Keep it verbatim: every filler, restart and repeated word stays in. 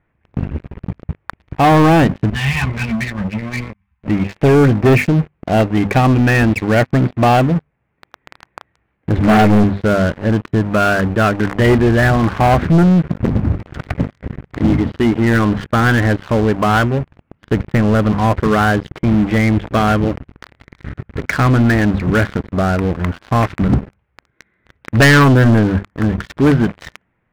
Alright, today I'm going to be reviewing the third edition of the Common Man's Reference Bible. This Bible is uh, edited by Doctor David Allen Hoffman. And you can see here on the spine it has Holy Bible, sixteen eleven Authorized King James Bible, the Common Man's Reference Bible, and Hoffman, bound in, a, in an exquisite